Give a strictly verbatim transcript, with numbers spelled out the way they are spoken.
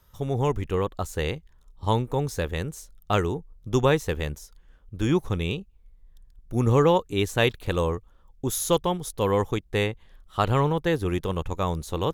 সমূহৰ ভিতৰত আছে হংকং ছেভেন্স আৰু ডুবাই ছেভেন্স, দুয়োখনেই পোন্ধৰ এ-ছাইড খেলৰ উচ্চতম স্তৰৰ সৈতে সাধাৰণতে জড়িত নথকা অঞ্চলত